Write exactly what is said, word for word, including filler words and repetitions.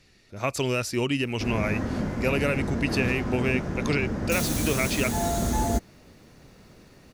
Hudson asi odíde, možno aj Gallaghera vykúpite, hej, boh vie, akože teraz sú títo hráči ako...